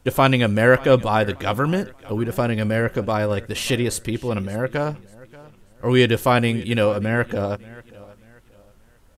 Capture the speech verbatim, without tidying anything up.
Defining America by the government? Are we defining America by, like, the shittiest people in America? Are we defining, you know, America